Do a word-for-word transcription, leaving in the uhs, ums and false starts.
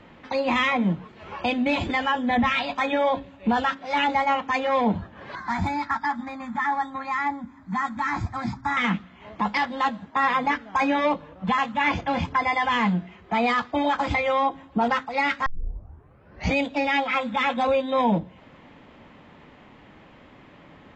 Imbis na magdadai kayo, mamakla na lang kayo. Kasi kapag niligawan mo yan, gagastos ka. Kapag nagpaanak kayo, gagastos ka na naman. Kaya kung ako sa'yo, mamakla ka. Simple lang ang gagawin mo.